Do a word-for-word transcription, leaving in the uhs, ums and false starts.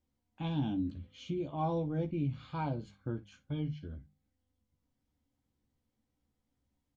And she already has her treasure.